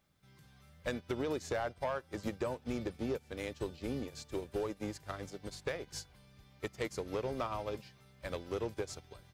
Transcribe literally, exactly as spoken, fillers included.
And the really sad part is you don't need to be a financial genius to avoid these kinds of mistakes. It takes a little knowledge and a little discipline.